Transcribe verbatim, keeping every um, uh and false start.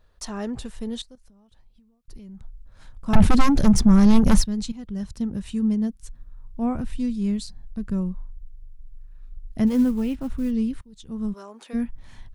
time to finish the thought, he walked in, confident and smiling as when she had left him a few minutes or a few years ago. And in the wave of relief which overwhelmed her